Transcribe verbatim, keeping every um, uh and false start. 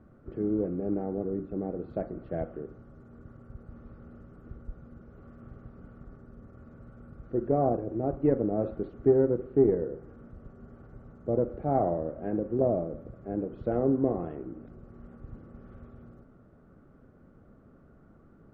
two, and then I want to read some out of the second chapter. For God hath not given us the spirit of fear, but of power, and of love, and of sound mind.